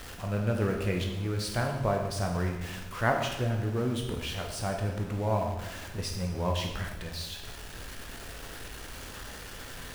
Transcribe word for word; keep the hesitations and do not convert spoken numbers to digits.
On another occasion, he was found by Miss Amory crouched behind a rose bush outside her boudoir, listening while she practiced.